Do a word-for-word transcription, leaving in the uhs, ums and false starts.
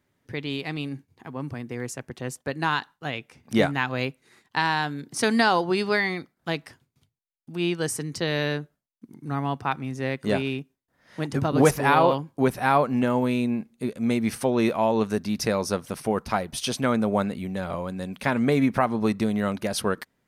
pretty, I mean, at one point they were separatist, but not like yeah. in that way. Um, so no, we weren't like, we listened to normal pop music. Yeah. We went to public without, school. Without knowing maybe fully all of the details of the four types, just knowing the one that you know, and then kind of maybe probably doing your own guesswork.